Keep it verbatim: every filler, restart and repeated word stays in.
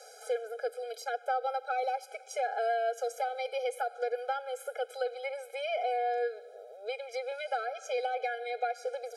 Serumuzun katılımı için. Hatta bana paylaştıkça e, sosyal medya hesaplarından nasıl katılabiliriz diye e, benim cebime dahi şeyler gelmeye başladı. Biz